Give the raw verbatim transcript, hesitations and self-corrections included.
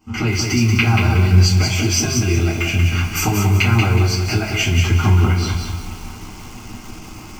Placed Dean Gallo in the Special Assembly election following Gallo's election to Congress.